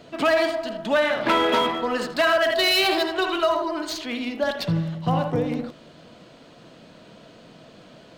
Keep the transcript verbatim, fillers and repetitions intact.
Place to dwell. Well, it's down at the end of Lonely Street, that heartbreak.